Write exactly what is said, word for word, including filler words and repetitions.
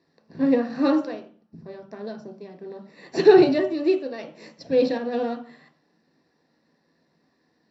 for your house, like for your toilet or something, I don't know. So we just use it to like spray each other.